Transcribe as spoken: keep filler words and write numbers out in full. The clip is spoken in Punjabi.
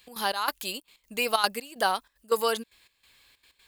ਹਰਾ ਕੇ ਦੇਵਾਗਰੀ ਦਾ ਗਵਰਨਰ